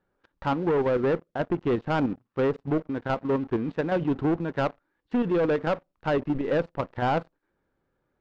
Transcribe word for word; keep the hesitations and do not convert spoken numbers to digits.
ทั้ง ดับเบิลยู ดับเบิลยู ดับเบิลยู ดอท แอปพลิเคชัน Facebook นะครับรวมถึง Channel YouTube นะครับชื่อเดียวเลยครับ Thai พี บี เอส Podcast